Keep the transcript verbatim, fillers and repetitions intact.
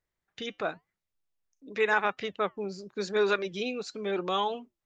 pipa, empinava pipa com os, com os meus amiguinhos, com meu irmão.